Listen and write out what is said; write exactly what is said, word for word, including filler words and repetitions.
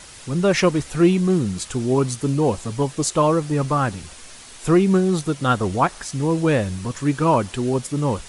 when there shall be three moons towards the north above the star of the Abiding, three moons that neither wax nor wane, but regard towards the north,